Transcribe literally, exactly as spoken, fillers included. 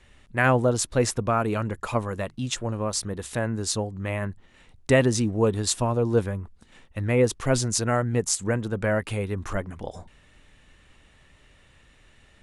Now let us place the body under cover, that each one of us may defend this old man, dead as he would his father living, and may his presence in our midst render the barricade impregnable."